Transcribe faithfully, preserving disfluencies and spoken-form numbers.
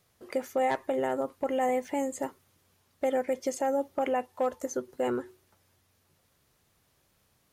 Que fue apelado por la defensa, pero rechazado por la Corte Suprema.